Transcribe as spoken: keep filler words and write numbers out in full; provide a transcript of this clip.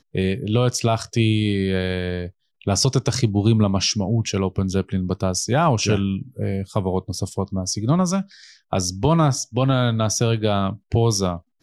לא הצלחתי לעשות את החיבורים למשמעות של אופן זפלין בתעשייה, או של חברות נוספות מהסגנון הזה. אז בוא נעשה רגע פוזה,